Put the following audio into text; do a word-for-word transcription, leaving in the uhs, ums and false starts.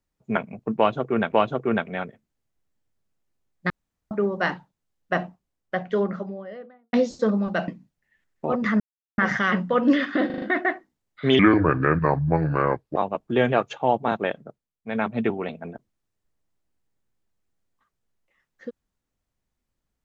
หนังคุณปอชอบดูหนังปอชอบดูหนังแนวไหนดูแบบแบบแบบโจรขโมยเอ้ยไม่ไม่ใช่โจรขโมยแบบปล้นธนาคารปล้น มีเรื่องไหนแนะนำบ้างไหมครับเราแบบเรื่องที่เราชอบมากเลยแบบแนะนำให้ดูอะไรอย่างนั้นนะ